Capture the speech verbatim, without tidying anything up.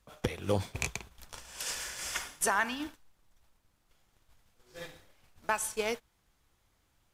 Appello. Zani, Bassietti,